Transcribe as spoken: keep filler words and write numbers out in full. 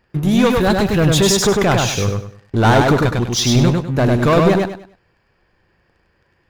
Dio Frate Francesco Cascio, laico cappuccino da Licovia,